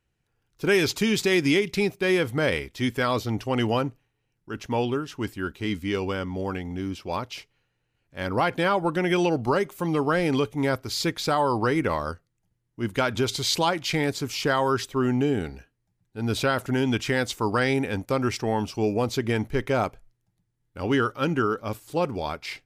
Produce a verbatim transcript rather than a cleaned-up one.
Today is Tuesday, the eighteenth day of May, two thousand twenty-one. Rich Mollers with your K V O M Morning News Watch. And right now, we're going to get a little break from the rain looking at the six-hour radar. We've got just a slight chance of showers through noon. Then this afternoon, the chance for rain and thunderstorms will once again pick up. Now, we are under a flood watch